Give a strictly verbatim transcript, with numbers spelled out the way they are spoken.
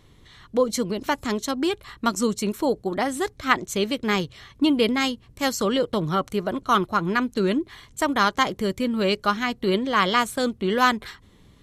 Bộ trưởng Nguyễn Văn Thắng cho biết, mặc dù chính phủ cũng đã rất hạn chế việc này, nhưng đến nay, theo số liệu tổng hợp thì vẫn còn khoảng năm tuyến, trong đó tại Thừa Thiên Huế có hai tuyến là La Sơn - Túy Loan